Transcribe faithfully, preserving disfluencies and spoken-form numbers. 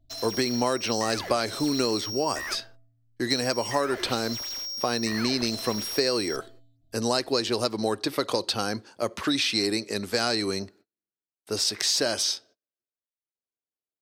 or being marginalized by who knows what, you're going to have a harder time finding meaning from failure. And likewise, you'll have a more difficult time appreciating and valuing the success